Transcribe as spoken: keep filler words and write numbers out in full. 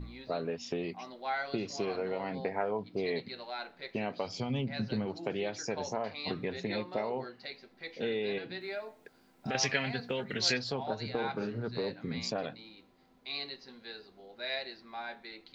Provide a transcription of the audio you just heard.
Vale, sí. Sí, sí, realmente es algo que, que me apasiona y que me gustaría hacer, ¿sabes? Porque al fin y al cabo, eh, básicamente todo proceso, casi todo proceso se puede optimizar.